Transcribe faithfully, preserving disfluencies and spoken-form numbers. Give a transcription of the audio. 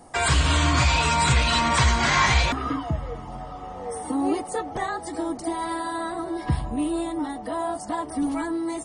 So it's about to go down. Me and my girls about to run this